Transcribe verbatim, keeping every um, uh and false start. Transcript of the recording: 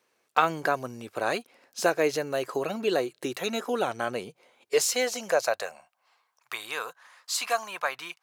आं गामोननिफ्राय जागायजेन्नाय खौरां बिलाइ दैथायनायखौ लानानै एसे जिंगा जादों। बेयो सिगांनि बायदि